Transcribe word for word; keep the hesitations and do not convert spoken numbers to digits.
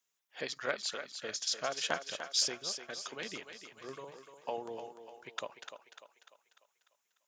His grandson is the Spanish actor, singer, and comedian Bruno Ouro Picot.